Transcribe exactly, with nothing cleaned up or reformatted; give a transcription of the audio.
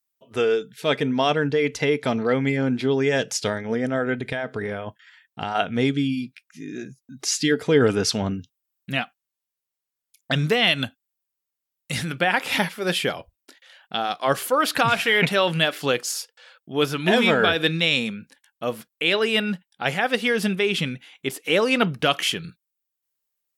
The fucking modern day take on Romeo and Juliet starring Leonardo DiCaprio. Uh, maybe steer clear of this one. Yeah. And then, in the back half of the show, uh, our first cautionary tale of Netflix was a movie Ever. by the name of Alien. I have it here as Invasion. It's Alien Abduction.